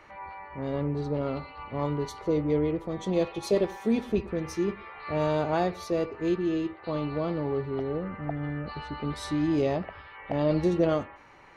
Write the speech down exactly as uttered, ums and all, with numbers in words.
and I'm just gonna on this Clavier radio function. You have to set a free frequency. uh, I've set eighty-eight point one over here, uh, if you can see. Yeah, and I'm just gonna